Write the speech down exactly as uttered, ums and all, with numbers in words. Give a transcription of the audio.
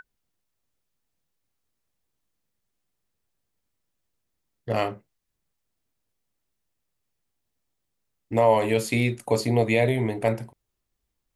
Ah, no, yo sí cocino diario y me encanta.